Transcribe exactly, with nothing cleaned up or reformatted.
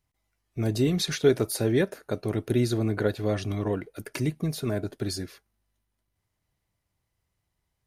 Надеемся, что этот Совет, который призван играть важную роль, откликнется на этот призыв.